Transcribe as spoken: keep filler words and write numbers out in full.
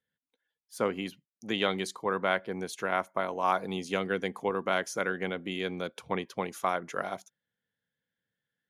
So he's the youngest quarterback in this draft by a lot, and he's younger than quarterbacks that are going to be in the twenty twenty-five draft.